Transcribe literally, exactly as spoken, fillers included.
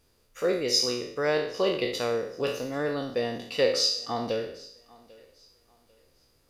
Previously, Brad played guitar with the Maryland band Kix on their